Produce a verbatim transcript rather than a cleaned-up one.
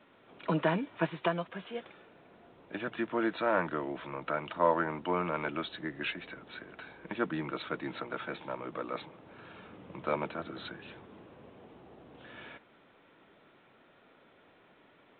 Und dann? Was ist dann noch passiert? Ich habe die Polizei angerufen und einem traurigen Bullen eine lustige Geschichte erzählt. Ich habe ihm das Verdienst an der Festnahme überlassen. Und damit hat es sich.